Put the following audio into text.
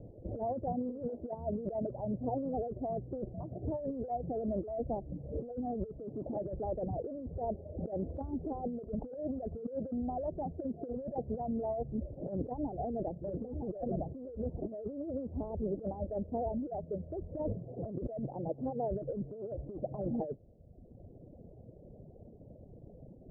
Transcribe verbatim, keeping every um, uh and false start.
Lautern dieses Jahr wieder mit einem Teilnehmerrekord gut achttausend Läuferinnen und Läufer schlängeln sich durch die Kaiserslauterner Innenstadt, werden Spaß haben, mit den Kollegen der Kolleginnen mal locker fünf Kilometer zusammenlaufen und dann am Ende das Ziel mit einer Riesenparty gemeinsam feiern hier auf dem Stützplatz und die Band Undercover wird uns so richtig einhalten.